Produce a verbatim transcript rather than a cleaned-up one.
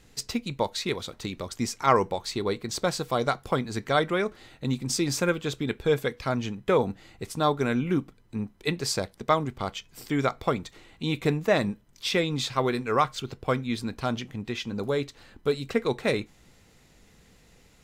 This ticky box here, what's well, that ticky box? This arrow box here, where you can specify that point as a guide rail, and you can see instead of it just being a perfect tangent dome, it's now going to loop and intersect the boundary patch through that point. And you can then change how it interacts with the point using the tangent condition and the weight, but you click OK,